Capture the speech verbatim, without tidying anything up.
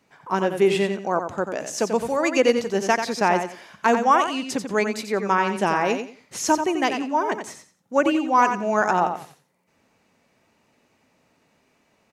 on a vision or a purpose. So before we get into this exercise, I want you to bring to your mind's eye something that you want. What do you want more of?